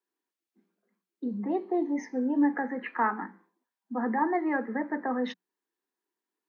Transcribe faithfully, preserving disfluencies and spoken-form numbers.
Іди ти зі своїми казочками. Богданові од випитого й